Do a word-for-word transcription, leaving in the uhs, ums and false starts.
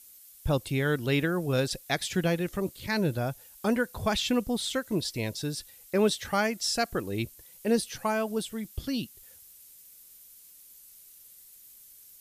Peltier later was extradited from Canada under questionable circumstances and was tried separately, and his trial was replete